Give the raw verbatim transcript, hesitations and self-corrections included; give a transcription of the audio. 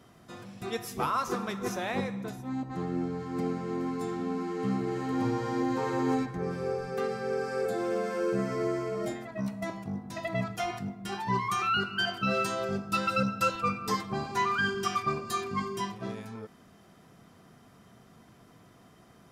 Jetzt war's einmal Zeit, dass